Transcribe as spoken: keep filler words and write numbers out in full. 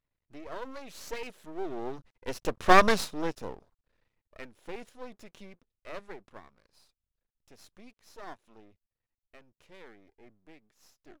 The only safe rule is to promise little, and faithfully to keep every promise, to speak softly, and carry a big stick.